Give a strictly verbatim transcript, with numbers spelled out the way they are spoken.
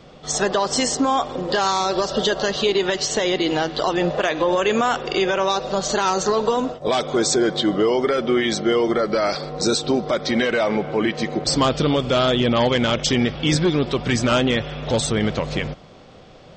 Svedoci smo da gospođa Tahiri već sejri nad ovim pregovorima i verovatno s razlogom. Lako je sedeti u Beogradu i iz Beograda zastupati nerealnu politiku. Smatramo da je na ovaj način izbjegnuto priznanje Kosova i Metohije.